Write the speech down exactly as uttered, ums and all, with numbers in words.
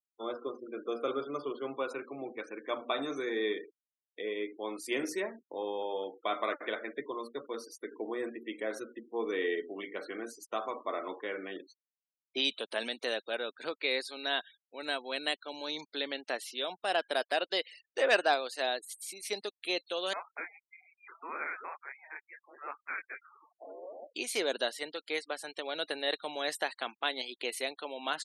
no es consciente. Entonces tal vez una solución puede ser como que hacer campañas de eh, conciencia o para, para que la gente conozca pues este cómo identificar ese tipo de publicaciones estafa para no caer en ellos. Sí, totalmente de acuerdo. Creo que es una una buena como implementación para tratar de, de verdad, o sea, sí siento que todo es... Y sí, verdad, siento que es bastante bueno tener como estas campañas y que sean como más